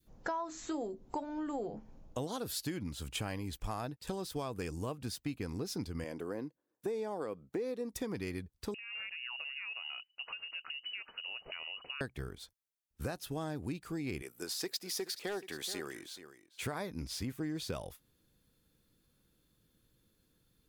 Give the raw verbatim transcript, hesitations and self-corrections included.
高速公路 A lot of students of Chinese Pod tell us while they love to speak and listen to Mandarin, they are a bit intimidated to characters. That's why we created the sixty-six Characters series. Try it and see for yourself.